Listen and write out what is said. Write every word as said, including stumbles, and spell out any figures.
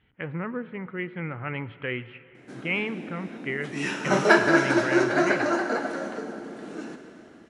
As numbers increase in the hunting stage, game becomes scarce and hunting grounds reduce.